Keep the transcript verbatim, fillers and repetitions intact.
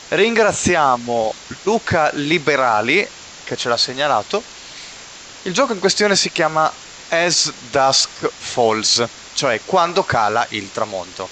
Ringraziamo Luca Liberali che ce l'ha segnalato. Il gioco in questione si chiama As Dusk Falls, cioè quando cala il tramonto.